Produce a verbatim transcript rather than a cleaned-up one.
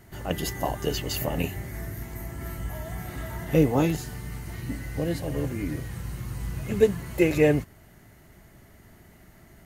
I just thought this was funny. Hey, why is, what is all over you? You've been digging.